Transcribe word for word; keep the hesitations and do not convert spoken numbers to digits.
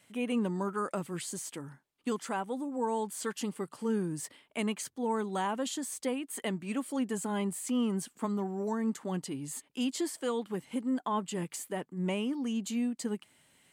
investigating the murder of her sister. You'll travel the world searching for clues and explore lavish estates and beautifully designed scenes from the Roaring Twenties. Each is filled with hidden objects that may lead you to the